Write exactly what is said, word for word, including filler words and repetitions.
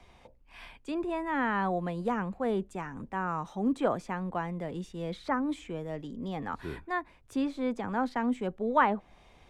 今天啊，我们一样会讲到红酒相关的一些商学的理念哦。那其实讲到商学，不外